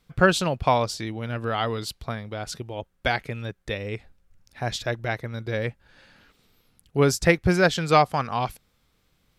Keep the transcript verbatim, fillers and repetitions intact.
personal policy whenever I was playing basketball back in the day, hashtag back in the day, was take possessions off on off.